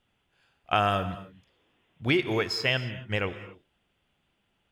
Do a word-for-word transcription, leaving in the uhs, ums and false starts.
Um, we, oh, Sam made a